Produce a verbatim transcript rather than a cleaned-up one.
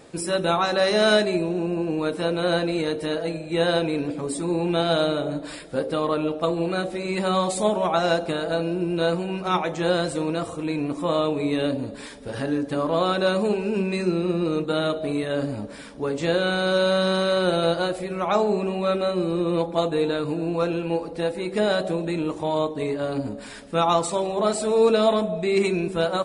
سبع ليال وثمانية أيام حسوما فترى القوم فيها صرعا كأنهم أعجاز نخل خاوية فهل ترى لهم من باقية وجاء فرعون ومن قبله والمؤتفكات بالخاطئة فعصوا رسول ربهم فأخذوا